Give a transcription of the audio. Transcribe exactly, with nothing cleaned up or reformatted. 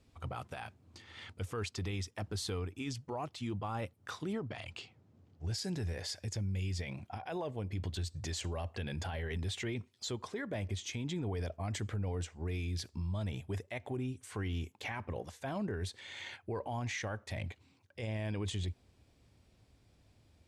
Talk about that. But first, today's episode is brought to you by ClearBank. Listen to this. It's amazing. I love when people just disrupt an entire industry. So ClearBank is changing the way that entrepreneurs raise money with equity-free capital. The founders were on Shark Tank, and which is a